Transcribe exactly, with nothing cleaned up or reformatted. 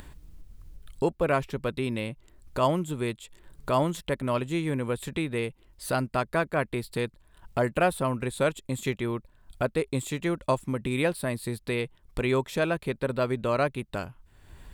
ਉਪ ਰਾਸ਼ਟਰਪਤੀ ਨੇ ਕਾਊਨਜ਼ ਵਿੱਚ ਕਾਊਨਜ਼ ਟੈਕਨੋਲੋਜੀ ਯੂਨੀਵਰਸਿਟੀ ਦੇ ਸਾਂਤਾਕਾ ਘਾਟੀ ਸਥਿਤ ਅਲਟਰਾਸਾਊਂਡ ਰਿਸਰਚ ਇੰਸਟੀਟਿਊਟ ਅਤੇ ਇੰਸਟੀਟਿਊਟ ਆਫ਼ ਮੈਟੀਰੀਅਲ ਸਾਇੰਸਜ਼ ਦੇ ਪ੍ਰਯੋਗਸ਼ਾਲਾ ਖੇਤਰ ਦਾ ਵੀ ਦੌਰਾ ਕੀਤਾ।